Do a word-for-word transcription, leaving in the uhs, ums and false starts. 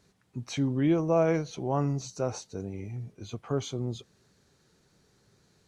To realize one's destiny is a person's